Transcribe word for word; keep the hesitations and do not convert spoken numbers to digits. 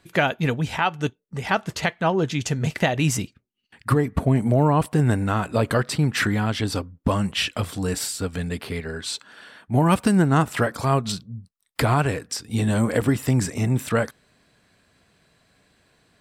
We've got, you know, we have the, they have the technology to make that easy. Great point. More often than not, like our team triages a bunch of lists of indicators. More often than not, Threat Cloud's got it. You know, everything's in Threat